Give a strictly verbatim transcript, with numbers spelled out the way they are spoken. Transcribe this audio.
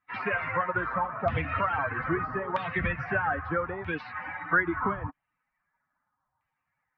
In front of this homecoming crowd as we say welcome inside. Joe Davis, Brady Quinn.